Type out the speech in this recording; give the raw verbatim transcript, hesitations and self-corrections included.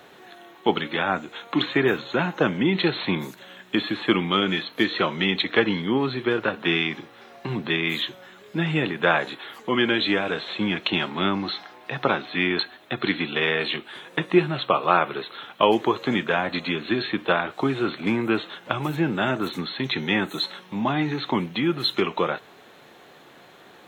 Obrigado por ser exatamente assim, esse ser humano especialmente carinhoso e verdadeiro. Um beijo. Na realidade, homenagear assim a quem amamos é prazer, é privilégio, é ter nas palavras a oportunidade de exercitar coisas lindas armazenadas nos sentimentos mais escondidos pelo coração.